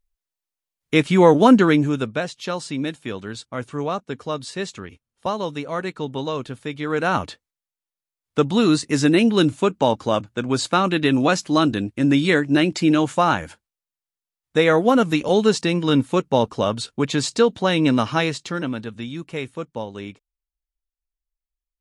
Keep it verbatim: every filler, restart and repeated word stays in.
If you are wondering who the best Chelsea midfielders are throughout the club's history, follow the article below to figure it out. The Blues is an England football club that was founded in West London in the year nineteen oh five. They are one of the oldest England football clubs which is still playing in the highest tournament of the U K Football League.